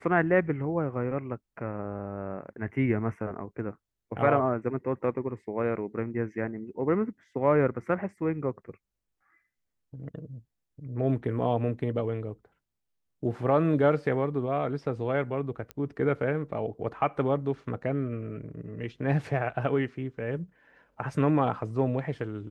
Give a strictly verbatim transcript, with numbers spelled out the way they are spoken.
صنع اللعب اللي هو يغير لك آه، نتيجة مثلا او كده. وفعلا اه. آه، زي ما انت قلت اردا جولر الصغير وابراهيم دياز، يعني وابراهيم دياز مش صغير بس انا بحس وينج اكتر. ممكن اه ممكن يبقى وينج اكتر. وفران جارسيا برضو بقى لسه صغير برضو، كتكوت كده فاهم، ف- واتحط برضو في مكان مش نافع قوي فيه فاهم. حاسس ان هم حظهم وحش